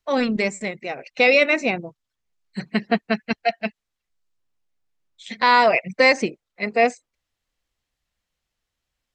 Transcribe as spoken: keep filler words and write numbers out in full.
o indecente. A ver, ¿qué viene siendo? Ah, bueno, entonces sí. Entonces,